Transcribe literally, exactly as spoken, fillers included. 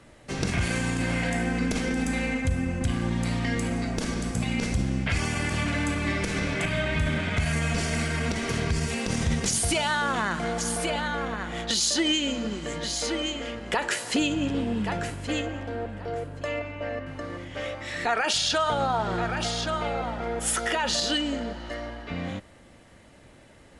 Вся, вся жизнь, жизнь, как фильм, как фильм. Хорошо, хорошо, скажи.